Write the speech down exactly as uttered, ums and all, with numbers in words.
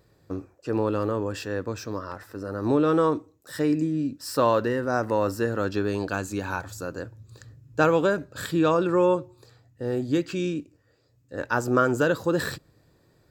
که مولانا باشه با شما حرف بزنم. مولانا خیلی ساده و واضح راجع به این قضیه حرف زده. در واقع خیال رو یکی از منظر خود